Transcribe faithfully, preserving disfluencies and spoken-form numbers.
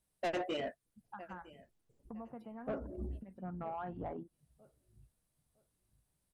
entiendo. Ajá. Entiendo. Como que tengan un perímetro, no, ahí, ahí.